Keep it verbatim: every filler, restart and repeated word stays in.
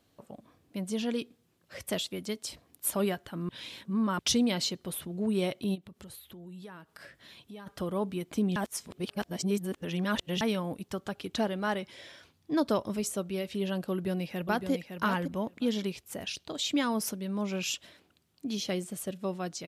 Więc jeżeli chcesz wiedzieć, co ja tam mam, czym ja się posługuję i po prostu jak ja to robię tymi swoimi i to takie czary-mary, no to weź sobie filiżankę ulubionej herbaty, ulubionej herbaty, albo jeżeli chcesz, to śmiało sobie możesz dzisiaj zaserwować